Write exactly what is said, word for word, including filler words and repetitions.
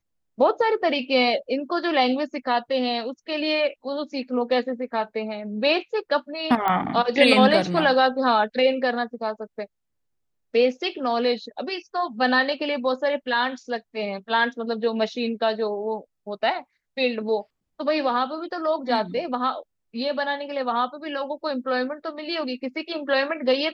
बहुत सारे तरीके हैं। इनको जो लैंग्वेज सिखाते हैं उसके लिए वो सीख लो कैसे सिखाते हैं, बेसिक अपनी हाँ, अ, जो ट्रेन नॉलेज को करना। लगा के हाँ ट्रेन करना सिखा सकते हैं। बेसिक नॉलेज अभी इसको बनाने के लिए बहुत सारे प्लांट्स लगते हैं, प्लांट्स मतलब जो मशीन का जो वो होता है फील्ड वो, तो भाई वहां पे भी तो लोग जाते हम्म। हैं वहां, ये बनाने के लिए वहां पे भी लोगों को एम्प्लॉयमेंट तो मिली होगी, किसी की एम्प्लॉयमेंट गई है